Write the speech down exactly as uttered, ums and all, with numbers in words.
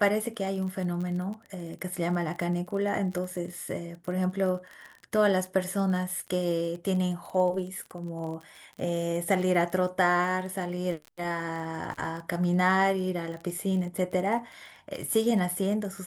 parece que hay un fenómeno eh, que se llama la canícula. Entonces, eh, por ejemplo, todas las personas que tienen hobbies como eh, salir a trotar, salir a, a caminar, ir a la piscina, etcétera, eh, siguen haciendo sus